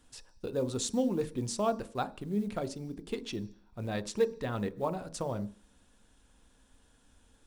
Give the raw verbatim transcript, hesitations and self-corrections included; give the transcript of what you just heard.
that there was a small lift inside the flat communicating with the kitchen, and they had slipped down it one at a time.